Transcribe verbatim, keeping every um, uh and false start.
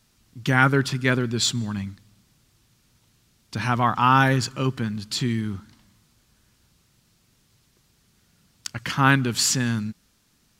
gather together this morning to have our eyes opened to a kind of sin